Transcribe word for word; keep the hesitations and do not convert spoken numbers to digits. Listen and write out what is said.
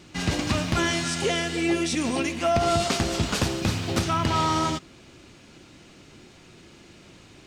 Usually go.